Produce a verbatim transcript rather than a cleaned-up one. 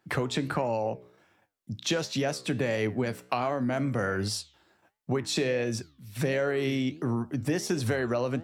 coaching call just yesterday with our members, which is very, this is very relevant